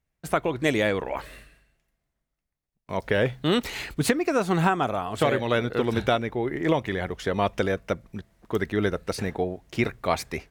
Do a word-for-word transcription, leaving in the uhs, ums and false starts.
kaksisataakolmekymmentäneljä euroa. Okei. Okay. Mm? Mutta se, mikä tässä on hämärää, on Sori, se... mulle ei nyt tullut mitään niinku ilonkiljahduksia. Mä ajattelin, että nyt kuitenkin ylitettäisiin niinku kirkkaasti